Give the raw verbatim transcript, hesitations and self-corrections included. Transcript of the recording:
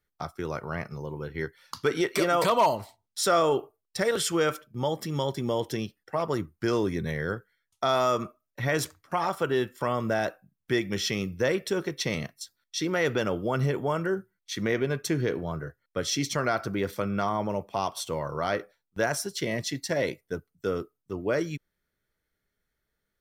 I feel like ranting a little bit here, but you, you know, come on. So Taylor Swift, multi, multi, multi, probably billionaire, um, has profited from that big machine. They took a chance. She may have been a one-hit wonder. She may have been a two-hit wonder, but she's turned out to be a phenomenal pop star, right? That's the chance you take. The the the way you